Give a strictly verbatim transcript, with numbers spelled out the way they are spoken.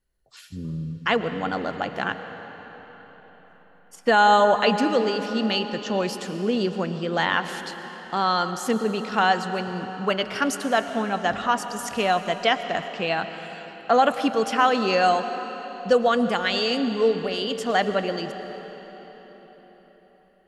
Hmm. I wouldn't want to live like that. So I do believe he made the choice to leave when he left, um, simply because when, when it comes to that point of that hospice care, of that deathbed care, a lot of people tell you the one dying will wait till everybody leaves.